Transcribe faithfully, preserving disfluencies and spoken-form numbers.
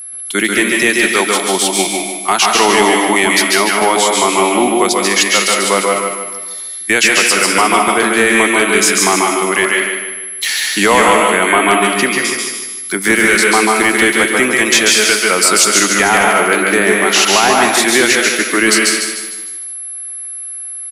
Turi kentėti daug skausmų, aš kraujo aukų jiems neaukosiu, mano lūpos neištarsiu vardą. Viešpats yra mano paveldėjimo dalis ir mano taurė. Jo rankoje mano likimas. Virvės man krito ypatinkančias vietas, aš turiu gerą paveldėjimą, aš laiminsiu viešpatį, kuris